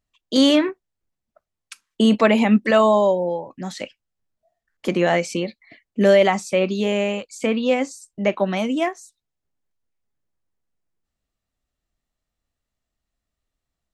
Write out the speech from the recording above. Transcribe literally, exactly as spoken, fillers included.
Y, y por ejemplo, no sé, ¿qué te iba a decir? Lo de la serie, series de comedias.